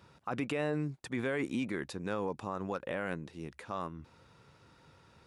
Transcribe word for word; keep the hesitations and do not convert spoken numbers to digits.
I began to be very eager to know upon what errand he had come.